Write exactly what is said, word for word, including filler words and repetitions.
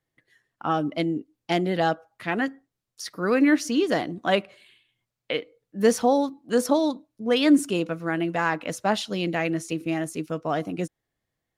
um, and ended up kind of screwing your season. Like it, this whole, this whole landscape of running back, especially in dynasty fantasy football, I think is